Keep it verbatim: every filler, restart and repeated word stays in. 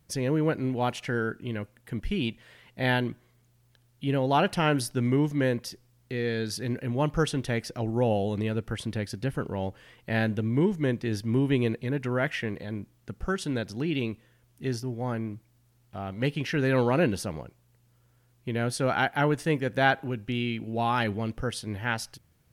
and we went and watched her, you know, compete. And, you know, a lot of times the movement is, and, and one person takes a role and the other person takes a different role. And the movement is moving in, in a direction, and the person that's leading is the one uh, making sure they don't run into someone. You know, so I, I would think that that would be why one person has to